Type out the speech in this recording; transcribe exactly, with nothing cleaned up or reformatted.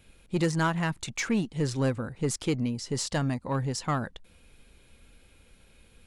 He does not have to treat his liver, his kidneys, his stomach, or his heart.